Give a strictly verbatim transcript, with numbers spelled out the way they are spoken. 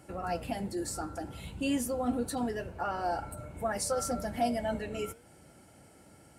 when I can do something. He's the one who told me that uh, when I saw something hanging underneath